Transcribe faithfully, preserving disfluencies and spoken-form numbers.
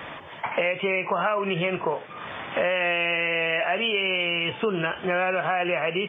ete ko hawni hen ko ari e sunna nelaɗo haali hadis